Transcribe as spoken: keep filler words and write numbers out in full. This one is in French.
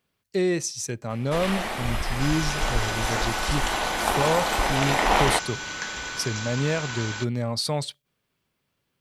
Et si c'est un homme, on utilise euh, les adjectifs fort ou costaud. C'est une manière de donner un sens